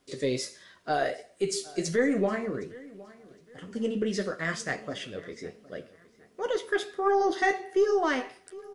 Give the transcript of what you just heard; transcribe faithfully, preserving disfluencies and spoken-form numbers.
to face. Uh, it's it's very wiry. I don't think anybody's ever asked that question though, Pixie. Like, what does Chris Pirillo's head feel like?